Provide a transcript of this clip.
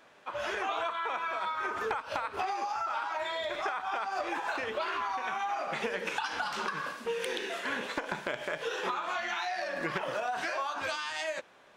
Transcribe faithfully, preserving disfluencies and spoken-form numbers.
ทำไง